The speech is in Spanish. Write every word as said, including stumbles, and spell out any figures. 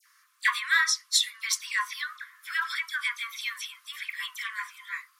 Además, su investigación fue objeto de atención científica internacional.